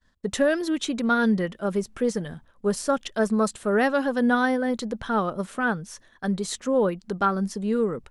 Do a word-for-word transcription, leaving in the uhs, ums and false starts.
The terms which he demanded of his prisoner were such as must forever have annihilated the power of France and destroyed the balance of Europe.